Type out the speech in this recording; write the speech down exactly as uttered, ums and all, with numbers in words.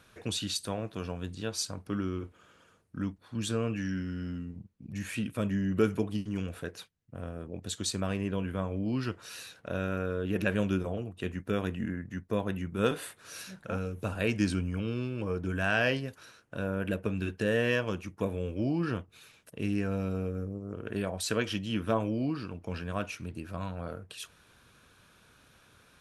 consistante, j'ai envie de dire. C'est un peu le, le cousin du, du, fi- enfin, du bœuf bourguignon, en fait. Euh, bon, parce que c'est mariné dans du vin rouge. Euh, Il y a de la viande dedans, donc il y a du porc et du, du porc et du bœuf. D'accord. Euh, pareil, des oignons, euh, de l'ail, euh, de la pomme de terre, euh, du poivron rouge. Et, euh, et alors, c'est vrai que j'ai dit vin rouge, donc en général, tu mets des vins euh, qui sont